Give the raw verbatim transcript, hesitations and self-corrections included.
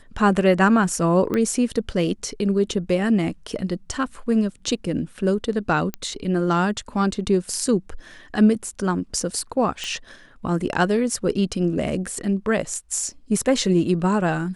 Padre Damaso received a plate in which a bare neck and a tough wing of chicken floated about in a large quantity of soup amidst lumps of squash, while the others were eating legs and breasts, especially Ibarra,